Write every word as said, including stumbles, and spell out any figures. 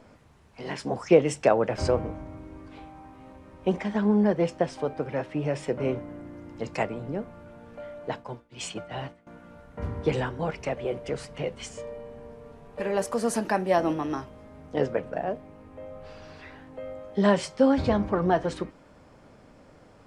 en las mujeres que ahora son. En cada una de estas fotografías se ve el cariño, la complicidad y el amor que había entre ustedes. Pero las cosas han cambiado, mamá. ¿Es verdad? Las dos ya han formado su